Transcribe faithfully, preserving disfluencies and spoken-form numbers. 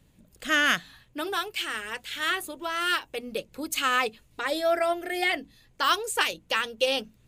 ค่ะน้องๆขาถ้าสมมุติว่าเป็นเด็กผู้ชายไปโรงเรียนต้องใส่กางเกง